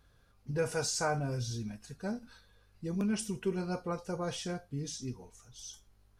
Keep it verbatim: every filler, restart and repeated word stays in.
De façana simètrica i amb una estructura de planta baixa, pis i golfes.